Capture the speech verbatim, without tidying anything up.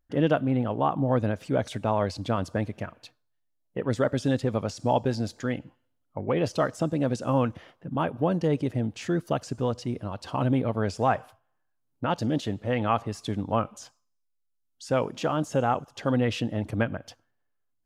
It ended up meaning a lot more than a few extra dollars in John's bank account. It was representative of a small business dream, a way to start something of his own that might one day give him true flexibility and autonomy over his life, not to mention paying off his student loans. So John set out with determination and commitment.